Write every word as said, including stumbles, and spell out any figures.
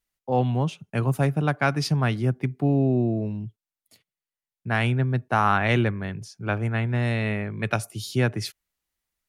Όμως, εγώ θα ήθελα κάτι σε μαγεία τύπου να είναι με τα elements, δηλαδή να είναι με τα στοιχεία της